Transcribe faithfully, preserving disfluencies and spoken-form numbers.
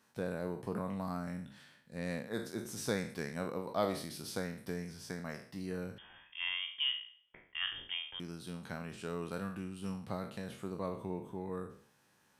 that I would put online, and it's it's the same thing. Obviously, it's the same thing. It's the same idea. Do the Zoom comedy shows. I don't do Zoom podcasts for the Baba Cool Core.